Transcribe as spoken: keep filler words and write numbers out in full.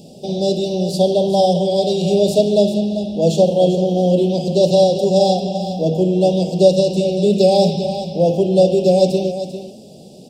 محمد صلى الله عليه وسلم وشر الأمور محدثاتها وكل محدثة بدعة وكل بدعة